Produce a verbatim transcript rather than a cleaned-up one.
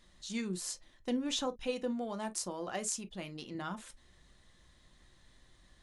Deuce. Then we shall pay them more, that's all. I see plainly enough.